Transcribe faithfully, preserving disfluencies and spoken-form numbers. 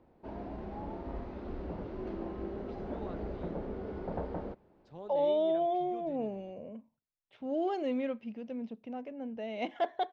전 애인이랑 비교되는. 어. 좋은 의미로 비교되면 좋긴 하겠는데